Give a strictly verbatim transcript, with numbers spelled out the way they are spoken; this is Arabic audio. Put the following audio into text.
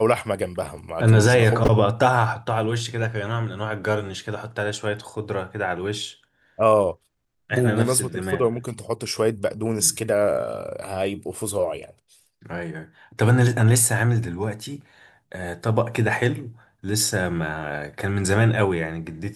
او لحمه جنبها مع انا الرز زيك اه، احط. بقطعها احطها على الوش كده كنوع من انواع الجرنش كده، احط عليها شويه خضره كده على الوش. اه. احنا نفس بمناسبه الدماغ. الخضره ممكن تحط شويه بقدونس كده، هيبقوا فظاع يعني. ايوه أيوة. طب انا انا لسه عامل دلوقتي آه، طبق كده حلو. لسه ما كان من زمان قوي يعني، جدتي